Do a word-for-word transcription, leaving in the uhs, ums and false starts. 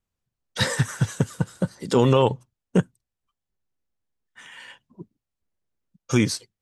I don't know. Please.